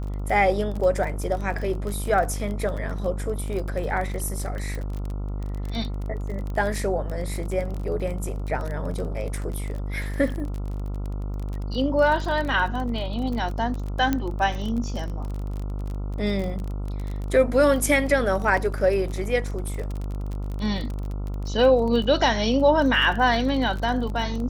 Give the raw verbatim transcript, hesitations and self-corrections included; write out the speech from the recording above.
在英国转机的话可以不需要签证，然后出去可以二十四小时。嗯，但是当时我们时间有点紧张，然后就没出去。英国要稍微麻烦点，因为你要单单独办英签嘛。嗯，就是不用签证的话就可以直接出去。嗯，所以我就感觉英国会麻烦，因为你要单独办英